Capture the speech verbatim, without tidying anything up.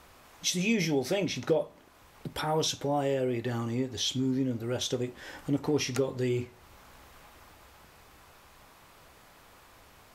It's the usual things. You've got the power supply area down here, the smoothing and the rest of it, and of course you've got the